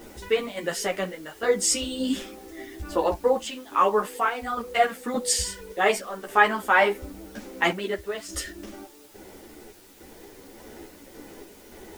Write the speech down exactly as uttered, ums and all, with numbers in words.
spin in the second and the third C. So approaching our final ten fruits. Guys, on the final five, I made a twist.